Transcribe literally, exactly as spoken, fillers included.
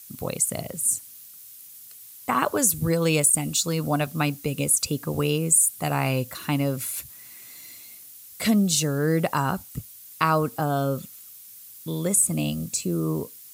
voices. That was really essentially one of my biggest takeaways that I kind of conjured up out of listening to